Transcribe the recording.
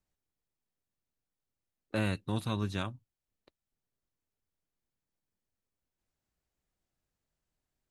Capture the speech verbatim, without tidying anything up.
Evet, not alacağım.